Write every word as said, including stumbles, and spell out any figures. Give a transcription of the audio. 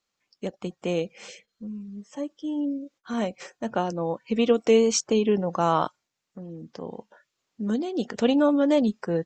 やっていて、うん、最近、はい、なんかあの、ヘビロテしているのが、うんと、胸肉、鶏の胸肉